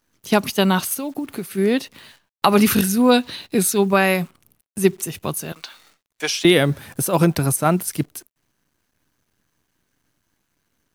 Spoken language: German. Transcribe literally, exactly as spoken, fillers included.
Ich habe mich danach so gut gefühlt, aber die Frisur ist so bei siebzig Prozent. Verstehe. Ist auch interessant, es gibt